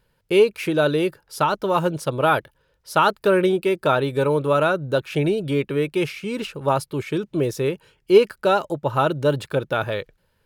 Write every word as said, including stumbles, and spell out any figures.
एक शिलालेख सातवाहन सम्राट, सातकर्णी के कारीगरों द्वारा दक्षिणी गेटवे के शीर्ष वास्तुशिल्प में से एक का उपहार दर्ज करता है।